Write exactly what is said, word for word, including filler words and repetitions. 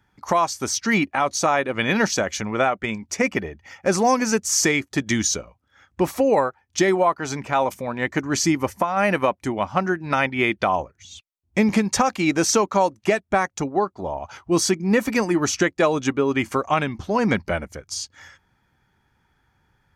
cross the street outside of an intersection without being ticketed, as long as it's safe to do so. Before, jaywalkers in California could receive a fine of up to one hundred ninety-eight dollars. In Kentucky, the so-called Get Back to Work law will significantly restrict eligibility for unemployment benefits.